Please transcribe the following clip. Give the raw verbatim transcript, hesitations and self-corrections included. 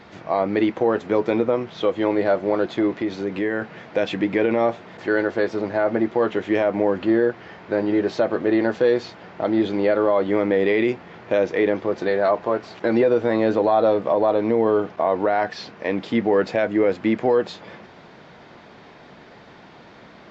uh, MIDI ports built into them, so if you only have one or two pieces of gear, that should be good enough. If your interface doesn't have MIDI ports, or if you have more gear, then you need a separate MIDI interface. I'm using the Edirol U M eight eighty. It has eight inputs and eight outputs. And the other thing is a lot of a lot of newer uh, racks and keyboards have U S B ports.